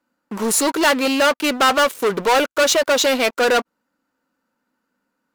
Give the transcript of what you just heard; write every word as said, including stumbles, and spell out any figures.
घुसूंक लागिल्लो की बाबा फुटबॉल कशें कशें हें करप